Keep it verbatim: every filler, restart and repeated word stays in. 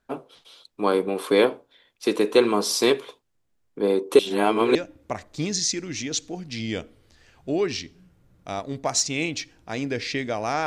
moi et mon frère. C'était tellement simple, mais tellement... Para quinze cirurgias por dia. Hoje, um paciente ainda chega lá